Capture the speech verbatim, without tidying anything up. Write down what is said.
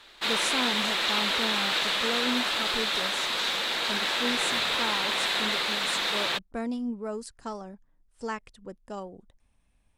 The sun had gone down, a glowing copper disk, and the fleecy clouds in the east were a burning rose color, flecked with gold.